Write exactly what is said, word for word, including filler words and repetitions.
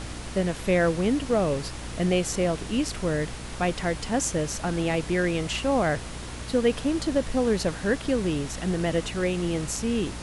Then a fair wind rose, and they sailed eastward by Tartessus on the Iberian shore, till they came to the Pillars of Hercules and the Mediterranean Sea.